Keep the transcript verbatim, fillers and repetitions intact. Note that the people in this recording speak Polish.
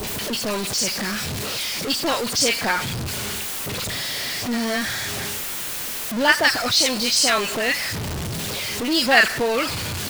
I to ucieka. I to ucieka. W latach osiemdziesiątych Liverpool